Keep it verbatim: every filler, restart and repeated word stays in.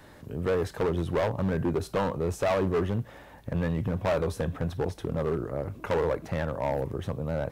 in various colors as well. I'm going to do the stone, the Sally version, and then you can apply those same principles to another uh, color like tan or olive or something like that.